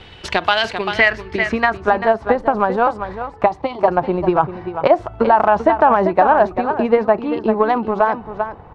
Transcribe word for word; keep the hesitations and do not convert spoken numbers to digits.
Escapades, concerts, piscines, platges, festes majors, castell, en definitiva. És la recepta màgica de l'estiu i des d'aquí hi volem posar